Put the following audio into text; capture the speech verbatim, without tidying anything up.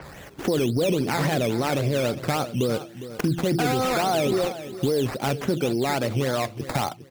for the wedding, I had a lot of hair up top, but he tapered the side, whereas I took a lot of hair off the top.